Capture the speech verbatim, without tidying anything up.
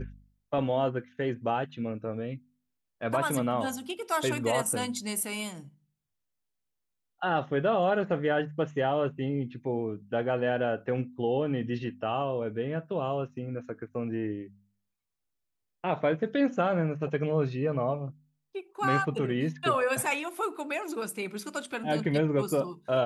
famosa que fez Batman também. É Tá, mas, Batman mas o não, que que tu achou fez Gotham. interessante nesse aí? Ah, foi da hora essa viagem espacial, assim, tipo, da galera ter um clone digital, é bem atual, assim, nessa questão de. Ah, faz você pensar, né, nessa tecnologia nova, Que bem quadro! futurística. Não, eu, essa aí foi o que eu menos gostei, por isso que eu tô te É o perguntando o que que que tu menos gostou. gostou.